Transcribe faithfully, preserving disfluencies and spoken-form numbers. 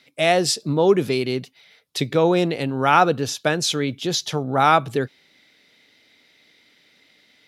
as motivated to go in and rob a dispensary just to rob their